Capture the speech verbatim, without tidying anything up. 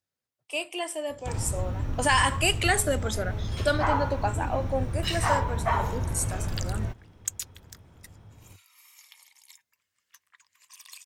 ¿Qué clase de persona? O sea, ¿a qué clase de persona tú estás metiendo a tu casa? ¿O con qué clase de persona tú te estás mudando?